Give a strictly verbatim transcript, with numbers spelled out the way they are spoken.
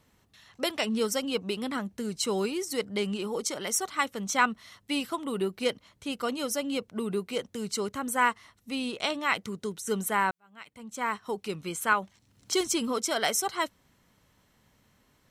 Bên cạnh nhiều doanh nghiệp bị ngân hàng từ chối duyệt đề nghị hỗ trợ lãi suất hai phần trăm vì không đủ điều kiện, thì có nhiều doanh nghiệp đủ điều kiện từ chối tham gia vì e ngại thủ tục rườm rà và ngại thanh tra hậu kiểm về sau. Chương trình hỗ trợ lãi suất hai